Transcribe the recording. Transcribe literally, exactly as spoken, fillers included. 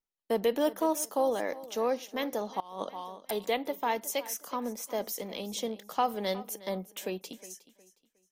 The biblical scholar George Mendenhall identified six common steps in ancient covenants and treaties.